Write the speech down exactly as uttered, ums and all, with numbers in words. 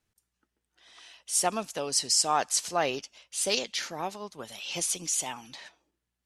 Some of those who saw its flight say it traveled with a hissing sound.